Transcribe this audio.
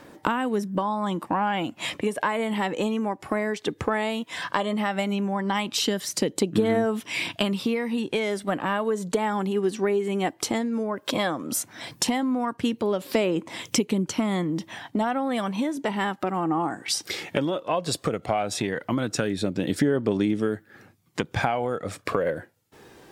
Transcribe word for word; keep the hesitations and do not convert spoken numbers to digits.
I was bawling, crying because I didn't have any more prayers to pray. I didn't have any more night shifts to, to give. Mm-hmm. And here he is. When I was down, he was raising up ten more Kims, ten more people of faith to contend, not only on his behalf, but on ours. And look, I'll just put a pause here. I'm going to tell you something. If you're a believer, the power of prayer